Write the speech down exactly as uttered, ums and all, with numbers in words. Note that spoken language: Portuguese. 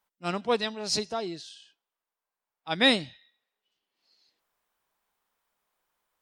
Nós não podemos aceitar isso. Amém?